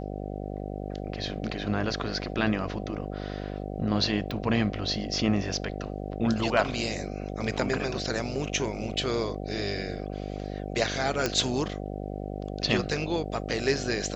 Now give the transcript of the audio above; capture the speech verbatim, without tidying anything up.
que es, que es una de las cosas que planeo a futuro. No sé, tú por ejemplo, si, si en ese aspecto, un lugar. Yo también, a mí también concreto. Me gustaría mucho, mucho eh, viajar al sur. Sí. Yo tengo papeles de